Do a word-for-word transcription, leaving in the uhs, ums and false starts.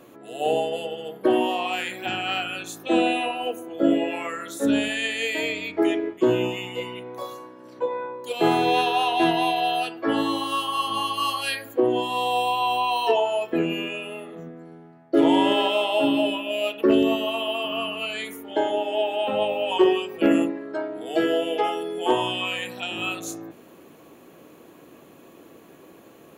Oh, why hast thou forsaken me, God my Father, God my Father, oh, why hast